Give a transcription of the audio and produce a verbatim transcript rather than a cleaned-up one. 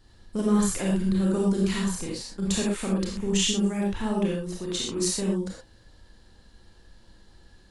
The mask opened her golden casket and took from it a portion of red powder with which it was filled.